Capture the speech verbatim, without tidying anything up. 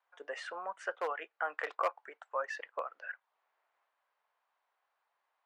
dai sommozzatori anche il cockpit voice recorder.